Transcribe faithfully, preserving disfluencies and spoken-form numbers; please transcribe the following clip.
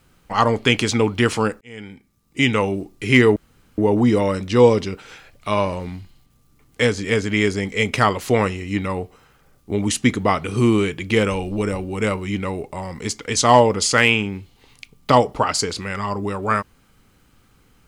I don't think it's no different in, you know, here where we are in Georgia, um, as as it is in, in California. You know, when we speak about the hood, the ghetto, whatever, whatever, you know, um, it's it's all the same thought process, man, all the way around.